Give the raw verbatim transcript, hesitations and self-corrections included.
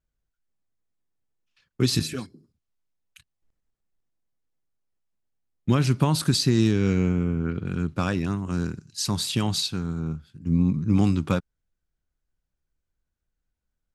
Oui, c'est sûr. Moi, je pense que c'est euh, euh, pareil, hein, euh, sans science, euh, le, le monde ne peut